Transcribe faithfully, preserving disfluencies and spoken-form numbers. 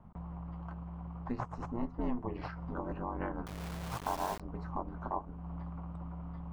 «Ты стеснять меня будешь?» — говорил Левин, стараясь быть хладнокровным.